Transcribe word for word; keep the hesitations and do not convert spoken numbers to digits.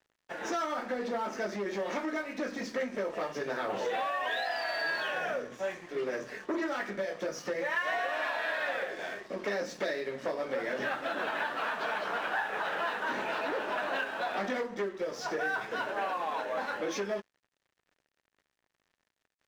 So I'm going to ask as usual, have we got any Dusty Springfield fans in the house? Yes! Yes. Would you like a bit of Dusty? Yes! Well, get a spade and follow me. I don't do Dusty, but she loves